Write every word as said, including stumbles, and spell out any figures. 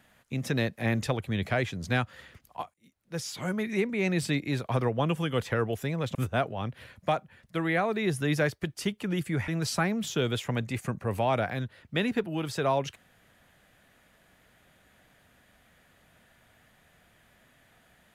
internet and telecommunications. Now, there's so many. The N B N is is either a wonderful thing or a terrible thing, and let's not do that one. But the reality is these days, particularly if you're having the same service from a different provider, and many people would have said, I'll just...